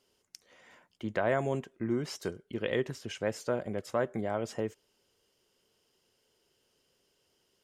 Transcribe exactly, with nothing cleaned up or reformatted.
Die Diamond „löste“ ihre älteste Schwester in der zweiten Jahreshälfte